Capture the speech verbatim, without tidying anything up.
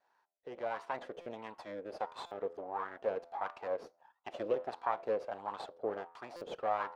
Hey guys, thanks for tuning into this episode of the Warrior Dads podcast. If you like this podcast and want to support it, please subscribe,